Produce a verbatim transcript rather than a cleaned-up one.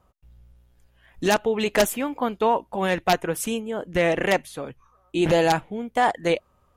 La publicación contó con el patrocinio de Repsol y de la Junta de